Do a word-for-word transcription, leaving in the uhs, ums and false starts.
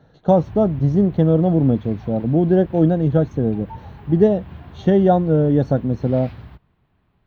kaskla dizin kenarına vurmaya çalışıyorlar. Bu direkt oyundan ihraç sebebi. Bir de şey yan, e, yasak mesela.